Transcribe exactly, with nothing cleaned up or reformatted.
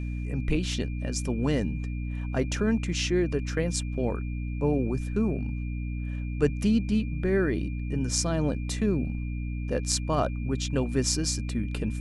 Impatient as the wind, I turned to share the transport, oh, with whom? But thee deep buried in the silent tomb, that spot which no vicissitude can